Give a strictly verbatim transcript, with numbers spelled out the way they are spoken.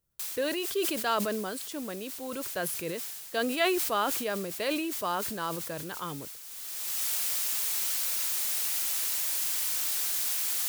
تٲریٖخی کتابن منٛز چھُ منی پورُک تذکرٕ کنگلِیایہ پاک یا میتیلی پاک ناوٕ کرنہٕ آمُت۔